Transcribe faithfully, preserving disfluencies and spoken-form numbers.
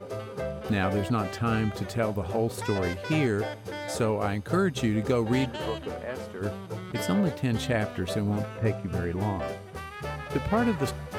Now, there's not time to tell the whole story here, so I encourage you to go read the book of Esther. It's only ten chapters and won't take you very long. The part of the